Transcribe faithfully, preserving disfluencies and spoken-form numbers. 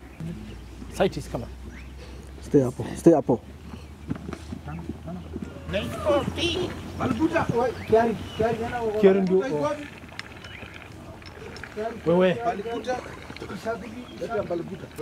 Saitis kama. Stay hapo. Stay hapo. Naikoti. Balbuta. Wewe kiari, kiari yana wewe. Kiari ndio. Wewe balbuta. Shabiki, leta balbuta.